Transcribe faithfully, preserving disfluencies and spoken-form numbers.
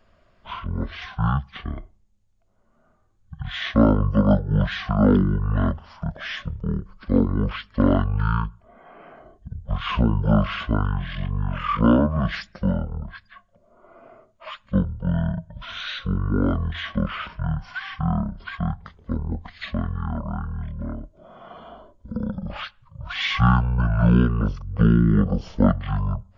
на свете. И самый дорогой сериал у Netflix был, потому что они, причем, говоришь, они занижали стоимость, чтобы с ума не сошли все всякие там акционеры, не знаю, семь миллионов долларов один